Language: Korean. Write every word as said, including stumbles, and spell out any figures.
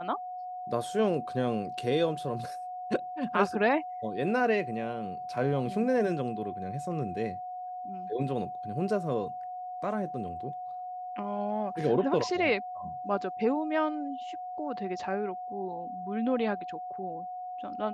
하나? 나 수영 그냥 개엄처럼 할 아, 수, 그래? 어, 옛날에 그냥 자유형 응, 흉내내는 정도로 그냥 했었는데 응. 배운 적은 없고 그냥 혼자서 따라했던 정도? 어, 되게 근데 어렵더라고. 확실히, 어. 맞아. 배우면 쉽고 되게 자유롭고, 물놀이 하기 좋고, 전- 난